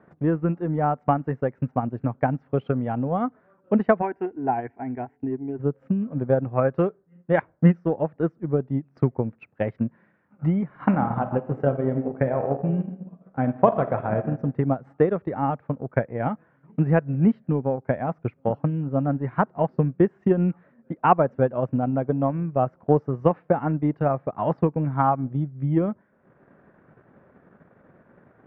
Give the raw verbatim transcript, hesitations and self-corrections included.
Wir sind im Jahr zwanzig sechsundzwanzig, noch ganz frisch im Januar. Und ich habe heute live einen Gast neben mir sitzen. Und wir werden heute, ja, wie es so oft ist, über die Zukunft sprechen. Die Hanna hat letztes Jahr bei ihrem O K R Open einen Vortrag gehalten zum Thema State of the Art von O K R. Und sie hat nicht nur über O K Rs gesprochen, sondern sie hat auch so ein bisschen die Arbeitswelt auseinandergenommen, was große Softwareanbieter für Auswirkungen haben, wie wir